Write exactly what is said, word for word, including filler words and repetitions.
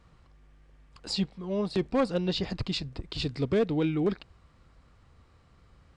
سي اون سيبوز ان شي حد كيشد كيشد البيض هو الاول